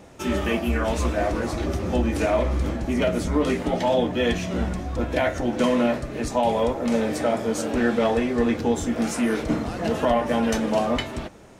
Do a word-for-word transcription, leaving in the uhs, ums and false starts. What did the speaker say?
He's baking here also to Avarice. Pull these out. He's got this really cool hollow dish, but the actual donut is hollow, and then it's got this clear belly, really cool, so you can see your, the product down there in the bottom.